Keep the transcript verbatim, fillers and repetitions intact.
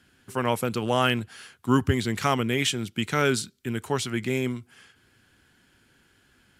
different offensive line groupings and combinations, because in the course of a game,